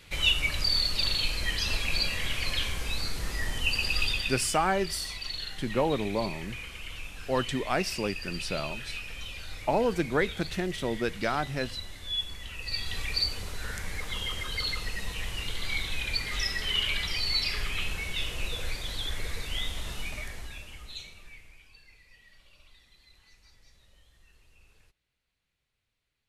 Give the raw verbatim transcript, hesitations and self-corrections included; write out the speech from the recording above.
decides to go it alone or to isolate themselves, all of the great potential that God has